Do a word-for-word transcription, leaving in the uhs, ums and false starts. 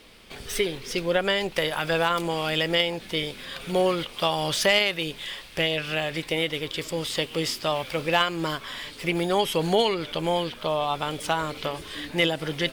Sì, sicuramente avevamo elementi molto seri per ritenere che ci fosse questo programma criminoso molto molto avanzato nella progettazione.